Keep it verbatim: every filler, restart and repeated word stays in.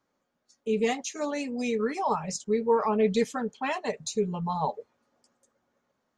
Eventually we realized we were on a different planet to Lomal.